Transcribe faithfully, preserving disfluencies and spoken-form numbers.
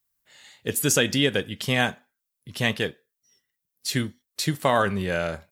it's this idea that you can't you can't get too too far in the uh,